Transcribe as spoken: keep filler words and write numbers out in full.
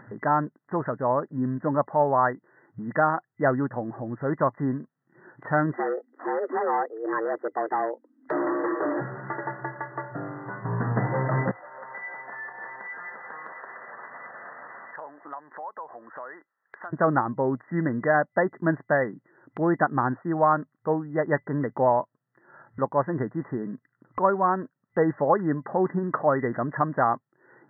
期間遭受咗嚴重嘅破壞，而家又要同洪水作戰。詳情請睇我以下呢一節報道。從林火到洪水，新州南部著名嘅 Batemans Bay 貝特曼斯灣都一一經歷過。六個星期之前，該灣被火焰鋪天蓋地咁侵襲，